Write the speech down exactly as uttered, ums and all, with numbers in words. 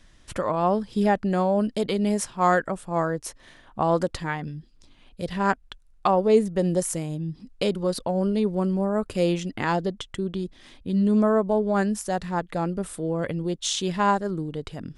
After all, he had known it in his heart of hearts all the time. It had always been the same. It was only one more occasion added to the innumerable ones that had gone before in which she had eluded him.